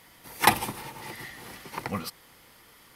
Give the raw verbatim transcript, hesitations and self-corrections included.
We'll just